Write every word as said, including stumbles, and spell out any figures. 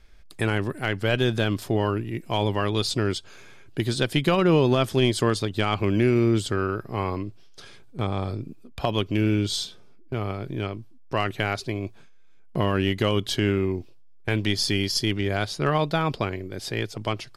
and I, I vetted them for all of our listeners, because if you go to a left-leaning source like Yahoo News or um, uh, public news, uh, you know, broadcasting, or you go to N B C, C B S, they're all downplaying. They say it's a bunch of